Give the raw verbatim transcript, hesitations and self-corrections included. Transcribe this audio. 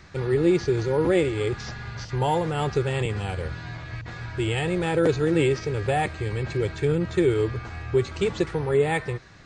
and releases or radiates small amounts of antimatter. The antimatter is released in a vacuum into a tuned tube, which keeps it from reacting